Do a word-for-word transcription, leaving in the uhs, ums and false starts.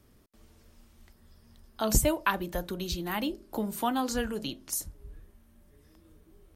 El seu hàbitat originari confon els erudits.